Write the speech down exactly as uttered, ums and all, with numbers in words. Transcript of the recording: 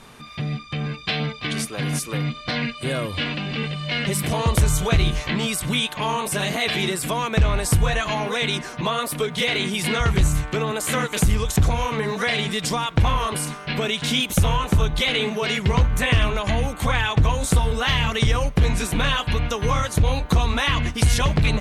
Just let it slip. Yo. His palms are sweaty, knees weak, arms are heavy. There's vomit on his sweater already. Mom's spaghetti, he's nervous, but on the surface he looks calm and ready to drop bombs. But he keeps on forgetting what he wrote down. The whole crowd goes so loud, he opens his mouth, but the words won't come out. He's choking.